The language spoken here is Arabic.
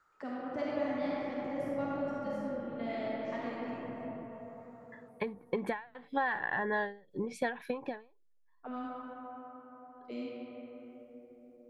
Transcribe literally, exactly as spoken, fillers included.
كان مغتربة هناك، فانت لازم برضه تتصل بال- بالحاجات دي. انت انت عارفة انا نفسي اروح فين كمان؟ اه. فين؟